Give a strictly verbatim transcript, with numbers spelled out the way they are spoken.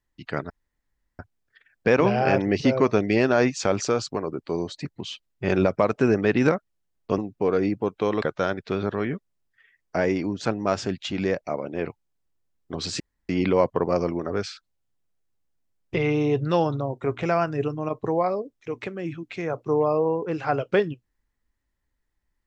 mexicana. Pero en Claro, México claro. también hay salsas, bueno, de todos tipos. En la parte de Mérida, don- por ahí, por todo lo Catán y todo ese rollo, ahí usan más el chile habanero. No sé si, si lo ha probado alguna vez. Eh, no, no, creo que el habanero no lo ha probado. Creo que me dijo que ha probado el jalapeño.